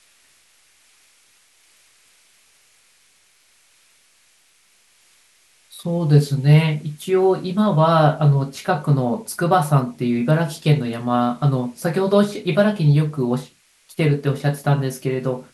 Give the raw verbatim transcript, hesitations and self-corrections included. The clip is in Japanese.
そうですね。一応今は、あの、近くの筑波山っていう茨城県の山、あの、先ほどし茨城によくおし来てるっておっしゃってたんですけれど、